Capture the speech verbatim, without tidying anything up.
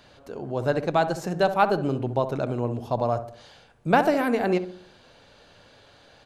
وذلك بعد استهداف عدد من ضباط الأمن والمخابرات. ماذا يعني أن